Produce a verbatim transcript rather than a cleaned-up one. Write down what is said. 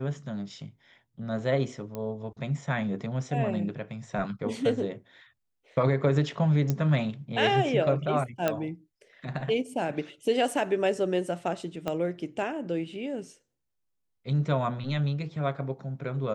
bastante. Mas é isso, eu vou, vou pensar ainda. Tem uma semana É. ainda pra pensar no que eu vou fazer. Qualquer coisa eu te convido também. E aí a gente se Aí, ó, encontra quem lá, então. sabe? Quem sabe? Você já sabe mais ou menos a faixa de valor que tá? Dois dias? Então, a minha amiga que ela acabou comprando